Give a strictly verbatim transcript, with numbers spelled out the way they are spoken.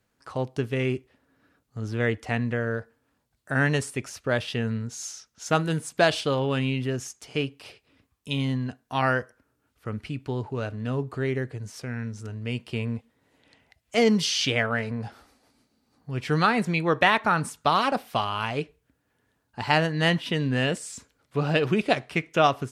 cultivate those very tender, earnest expressions. Something special when you just take in art from people who have no greater concerns than making and sharing. Which reminds me, we're back on Spotify. I hadn't mentioned this, but we got kicked off of